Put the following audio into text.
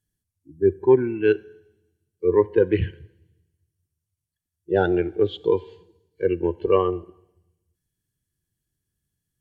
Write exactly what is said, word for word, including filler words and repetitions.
بكل رتبها، يعني الأسقف، المطران،